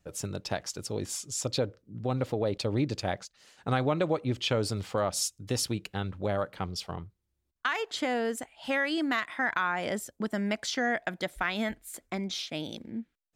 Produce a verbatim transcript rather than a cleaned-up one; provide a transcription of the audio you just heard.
that's in the text. It's always such a wonderful way to read a text. And I wonder what you've chosen for us this week and where it comes from. I chose Harry met her eyes with a mixture of defiance and shame.